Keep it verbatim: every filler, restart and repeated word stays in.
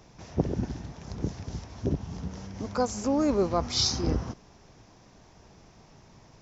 Ну козлы вы вообще.